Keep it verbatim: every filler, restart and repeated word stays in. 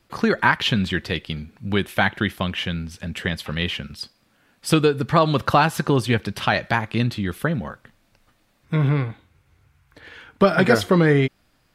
clear actions you're taking with factory functions and transformations. So the, the problem with classical is you have to tie it back into your framework. Mm-hmm. But I okay. guess from a